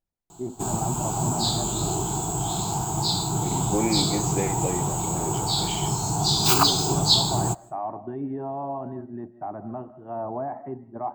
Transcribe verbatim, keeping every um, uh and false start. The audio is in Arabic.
كده كده من عند ربنا يعني. تليفون جه ازاي طيب؟ عشان انا ما شفتش. هي الكرة اتقطعت عرضية، نزلت على دماغ واحد راح